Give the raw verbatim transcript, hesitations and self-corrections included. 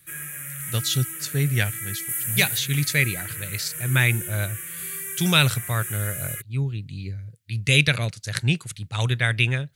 Dat is het tweede jaar geweest volgens mij. Ja, dat is jullie tweede jaar geweest. En mijn uh, toenmalige partner uh, Juri, die, uh, die deed daar altijd techniek of die bouwde daar dingen.